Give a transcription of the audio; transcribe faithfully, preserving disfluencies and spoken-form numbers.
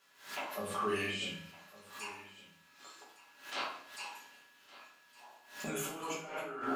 of creation. In the fourth chapter